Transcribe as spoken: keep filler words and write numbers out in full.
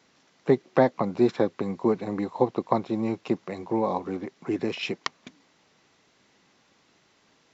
feedback on this has been good and we hope to continue keep and grow our read readership